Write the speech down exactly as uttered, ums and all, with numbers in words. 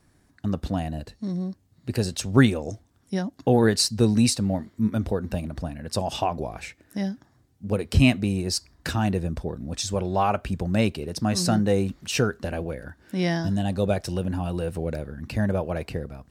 on the planet mm-hmm. because it's real, yeah. or it's the least more important thing on the planet. It's all hogwash. Yeah. What it can't be is kind of important, which is what a lot of people make it. It's my mm-hmm. Sunday shirt that I wear. Yeah. And then I go back to living how I live or whatever and caring about what I care about.